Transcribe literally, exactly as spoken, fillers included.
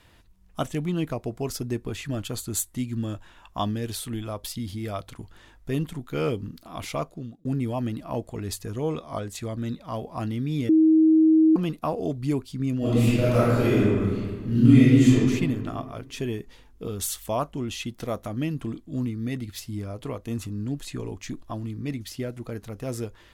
Ar trebui noi ca popor să depășim această stigmă a mersului la psihiatru, pentru că, așa cum unii oameni au colesterol, alții oameni au anemie, oameni au o biochimie modificată a creierului. Nu e nici rușine în a cere uh, sfatul și tratamentul unui medic psihiatru, atenție, nu psiholog, ci a unui medic psihiatru care tratează